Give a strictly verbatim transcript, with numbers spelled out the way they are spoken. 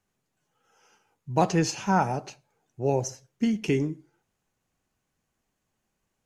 But his heart was beating.